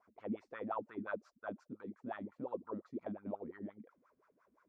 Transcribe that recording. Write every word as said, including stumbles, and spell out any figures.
can you stay healthy? That's that's the big thing. Phillip Brooks, you kind of know what you're going to get.